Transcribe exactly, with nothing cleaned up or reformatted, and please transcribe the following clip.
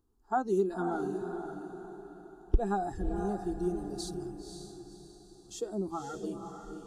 هذه الأمانة لها أهمية في دين الإسلام، شأنها عظيم.